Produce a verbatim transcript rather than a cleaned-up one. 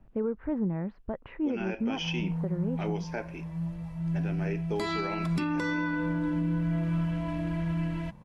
They were prisoners, but treated with much consideration. I was happy, and I made those around me happy.